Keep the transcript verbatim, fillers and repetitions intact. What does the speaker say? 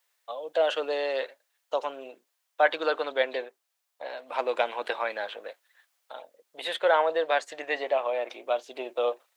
আ ওটা আসলে তখন পার্টিকুলার কোনো ব্যান্ডের অ্যা ভালো গান হতে হয় না আসলে। আ বিশেষ করে আমাদের ভার্সিটিতে যেটা হয় আরকি, ভার্সিটিতে তো